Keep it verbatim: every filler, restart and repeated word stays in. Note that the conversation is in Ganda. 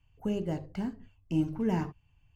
kwegatta, enkulaakulana.